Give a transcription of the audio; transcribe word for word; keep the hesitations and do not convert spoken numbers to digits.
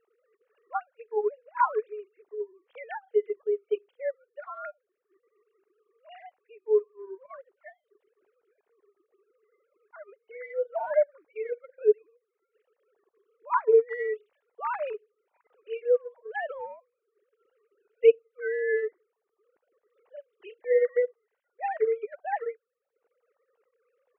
Some people with allergies, people who cannot physically take care of a dog, and people who are depressed. Our materials are computer for coding, wires, light, steel, metal, paper, a speaker, battery, a battery.